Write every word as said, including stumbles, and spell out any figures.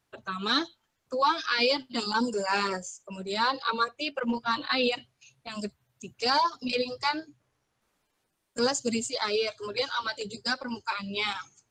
Pertama, tuang air dalam gelas. Kemudian, amati permukaan air. Yang ketiga, miringkan gelas berisi air. Kemudian, amati juga permukaannya.